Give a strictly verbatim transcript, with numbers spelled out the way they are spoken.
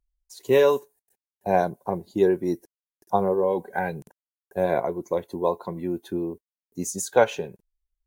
Scaled. Um, I'm here with Anurag, and uh, I would like to welcome you to this discussion.